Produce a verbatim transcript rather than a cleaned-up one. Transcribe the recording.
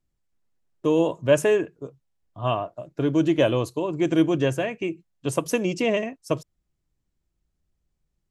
तो वैसे हाँ, त्रिभुज ही कह लो उसको, उसकी त्रिभुज जैसा है कि जो सबसे नीचे है, सबसे